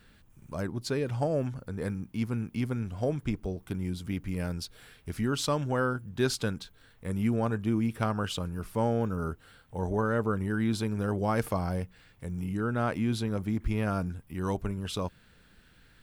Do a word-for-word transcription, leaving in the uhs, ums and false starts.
I would say at home, and, and even even home people can use V P Ns. If you're somewhere distant and you want to do e-commerce on your phone or or wherever, and you're using their Wi-Fi and you're not using a V P N, you're opening yourself.